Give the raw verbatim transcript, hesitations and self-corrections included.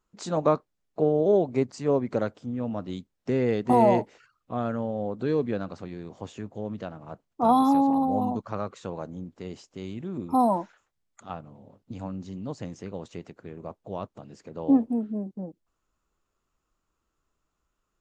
ちの学校を月曜日から金曜まで行って、で、あの土曜日はなんかそういう補習校みたいなのがあったんですよ。その文部科学省が認定しているあの日本人の先生が教えてくれる学校はあったんですけど、